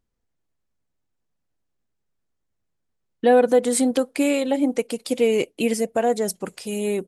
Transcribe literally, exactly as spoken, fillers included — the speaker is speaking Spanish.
La verdad, yo siento que la gente que quiere irse para allá es porque